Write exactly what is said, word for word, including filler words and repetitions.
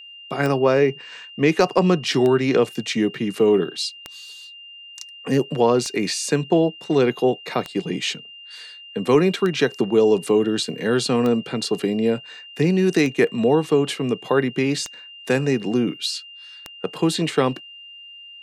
by the way, make up a majority of the G O P voters. It was a simple political calculation. In voting to reject the will of voters in Arizona and Pennsylvania, they knew they'd get more votes from the party base than they'd lose. Opposing Trump